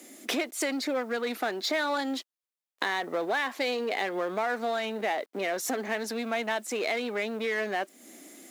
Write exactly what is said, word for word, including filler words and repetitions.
gets into a really fun challenge, and we're laughing and we're marveling that, you know, sometimes we might not see any reindeer, and that's